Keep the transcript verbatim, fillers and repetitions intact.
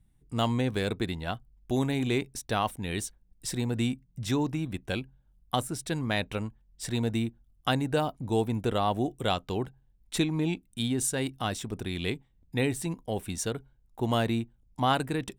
നമ്മെ വേർപിരിഞ്ഞ പൂനെയിലെ staff nurse Shrimati ജ്യോതി Vithal, assistant matron Shrimati Anitha Govind Rao Rathore, Jhilmil ESI ആശുപത്രിയിലെ നഴ്സിംഗ് ഓഫീസർ കുമാരി മാർഗരറ്റ്